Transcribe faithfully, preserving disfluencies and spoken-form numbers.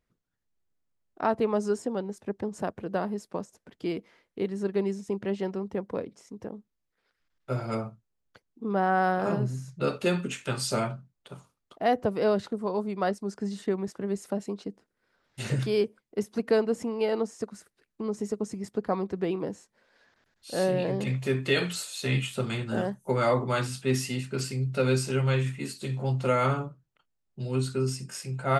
Ah, tem umas duas semanas pra pensar, pra dar a resposta, porque eles organizam sempre a agenda um tempo antes, então. Aham. Ah, Mas. dá tempo de pensar. Tá. É, tá- eu acho que eu vou ouvir mais músicas de filmes pra ver se faz sentido. É que, explicando assim, eu não sei se eu, cons- não sei se eu consegui explicar muito bem, mas. Sim, É, tem que ter tempo suficiente também, né? é, Como é algo mais específico, assim, talvez seja mais difícil tu encontrar músicas assim que se encaixem.